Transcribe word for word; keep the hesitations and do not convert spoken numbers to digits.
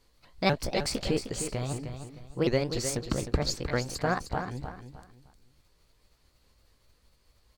Now to execute the scheme, we then just simply press the green start button.